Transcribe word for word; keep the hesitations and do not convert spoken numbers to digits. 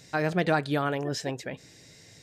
Oh, that's my dog yawning, listening to me.